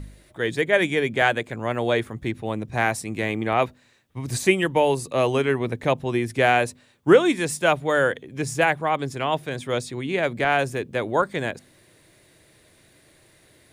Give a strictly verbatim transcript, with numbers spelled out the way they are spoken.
Graves, they got to get a guy that can run away from people in the passing game. You know, I've the Senior Bowl's uh, littered with a couple of these guys. Really just stuff where this Zach Robinson offense, Rusty, where you have guys that, that work in that